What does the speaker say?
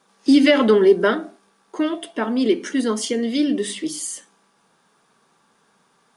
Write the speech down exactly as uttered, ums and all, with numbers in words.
Yverdon-les-Bains compte parmi les plus anciennes villes de Suisse.